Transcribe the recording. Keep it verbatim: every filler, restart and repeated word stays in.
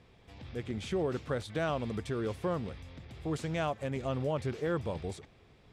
making sure to press down on the material firmly, forcing out any unwanted air bubbles